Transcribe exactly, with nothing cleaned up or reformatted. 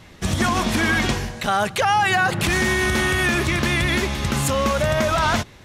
よく輝く日々それは